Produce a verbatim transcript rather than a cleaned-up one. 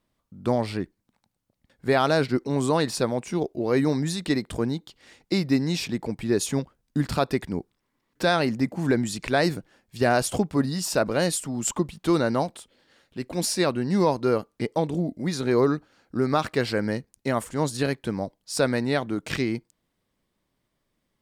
d'Angers. Vers l'âge de onze ans, il s'aventure au rayon musique électronique et il déniche les compilations ultra techno. Tard, il découvre la musique live via Astropolis à Brest ou Scopitone à Nantes. Les concerts de New Order et Andrew Weatherall le marquent à jamais et influencent directement sa manière de créer.